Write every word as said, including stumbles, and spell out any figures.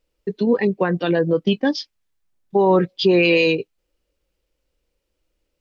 tú en cuanto a las notitas, porque